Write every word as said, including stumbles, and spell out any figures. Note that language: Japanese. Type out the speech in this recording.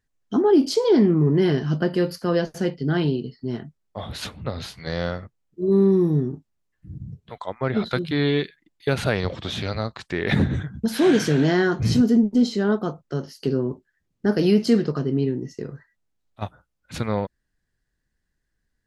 あまりいちねんもね、畑を使う野菜ってないですね。あ、そうなんですね。うん。なんかあんまりそうそう。畑野菜のこと知らなくて。まあ、そうですよね。私も全然知らなかったですけど、なんか YouTube とかで見るんですよ。あ、その、